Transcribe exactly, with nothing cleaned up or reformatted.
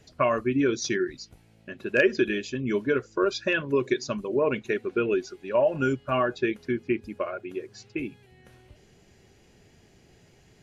Power video series. In today's edition, you'll get a first-hand look at some of the welding capabilities of the all-new PowerTig two fifty-five E X T.